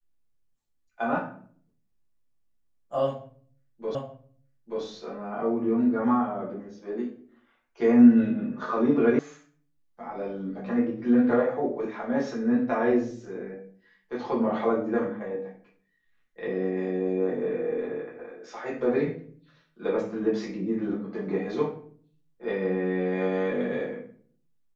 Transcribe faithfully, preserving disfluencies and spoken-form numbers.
انا اه. بص اه. بص انا اول يوم جامعه بالنسبه لي كان خليط غريب على المكان الجديد اللي انت رايحه، والحماس ان انت عايز آه، تدخل مرحله جديده من حياتك. آه، صحيت بدري، لبست اللبس الجديد اللي كنت مجهزه. آه،